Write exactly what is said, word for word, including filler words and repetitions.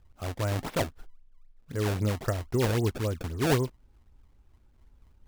I glanced up. There was no trap door which led to the roof.